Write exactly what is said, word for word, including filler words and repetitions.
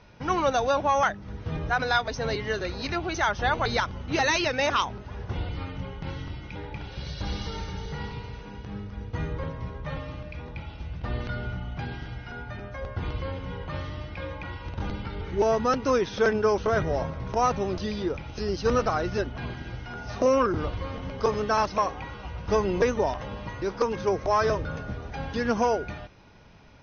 浓浓的文化味儿。咱们老百姓的日子一定会像生活一样越来越美好。我们对神州甩花传统技艺进行了改进，从而更大差、更美观，也更受欢迎。今后